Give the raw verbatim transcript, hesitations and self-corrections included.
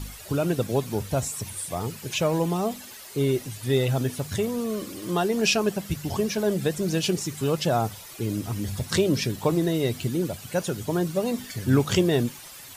כולם מדברות באותה שפה, אפשר לומר, והמפתחים מעלים לשם את הפיתוחים שלהם, ובעצם זה שם ספריות שהמפתחים של כל מיני כלים ואפליקציות וכל מיני דברים, כן. לוקחים מהם